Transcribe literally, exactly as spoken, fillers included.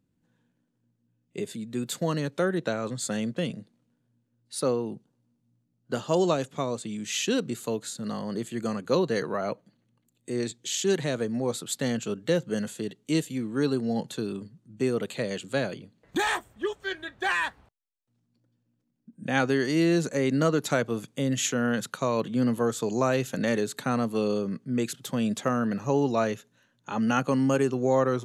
If you do twenty or thirty thousand, same thing. So the whole life policy you should be focusing on, if you're going to go that route, is should have a more substantial death benefit if you really want to build a cash value. Death! You finna die! Now, there is another type of insurance called universal life, and that is kind of a mix between term and whole life. I'm not going to muddy the waters